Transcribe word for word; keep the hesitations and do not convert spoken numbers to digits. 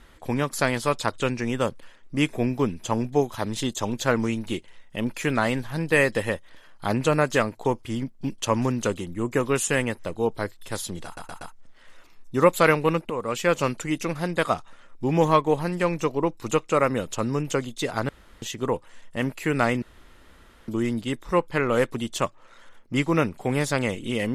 공역상에서 작전 중이던 미 공군 정보감시 정찰무인기 엠큐 나인 한 대에 대해 안전하지 않고 비전문적인 요격을 수행했다고 밝혔습니다. 유럽사령부는 또 러시아 전투기 중 한 대가 무모하고 환경적으로 부적절하며 전문적이지 않은 식으로 엠큐 나인 무인기 프로펠러에 부딪혀 미군은 공해상에 이